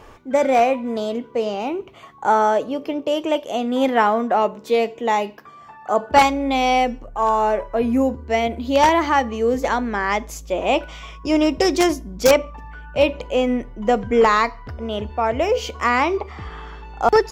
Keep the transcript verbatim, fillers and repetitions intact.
the red nail paint, uh, you can take like any round object like a pen nib or a U pen. Here I have used a matchstick. You need to just dip it in the black nail polish and uh, put